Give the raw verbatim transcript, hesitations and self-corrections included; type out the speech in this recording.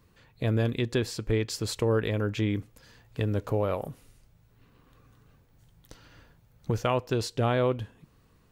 and then it dissipates the stored energy in the coil. Without this diode,